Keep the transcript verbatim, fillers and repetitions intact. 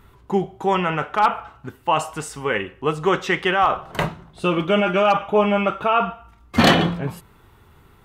cook corn on the cob the fastest way. Let's go check it out. So we're gonna grab corn on the cob and